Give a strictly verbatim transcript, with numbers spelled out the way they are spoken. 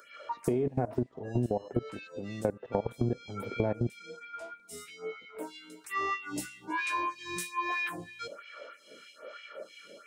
Spade has its own water system that draws on the underlying